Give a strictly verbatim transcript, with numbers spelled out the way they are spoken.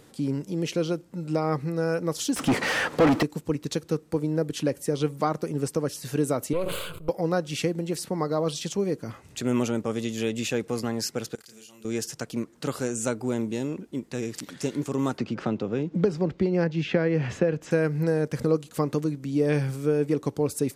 I myślę, że dla nas wszystkich polityków, polityczek to powinna być lekcja, że warto inwestować w cyfryzację, bo ona dzisiaj będzie wspomagała życie człowieka. Czy my możemy powiedzieć, że dzisiaj Poznań z perspektywy rządu jest takim trochę zagłębiem tej, tej informatyki kwantowej? Bez wątpienia dzisiaj serce technologii kwantowych bije w Wielkopolsce i w